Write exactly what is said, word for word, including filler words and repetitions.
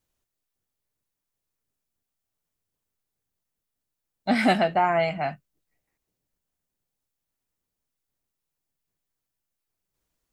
ได้ค่ะ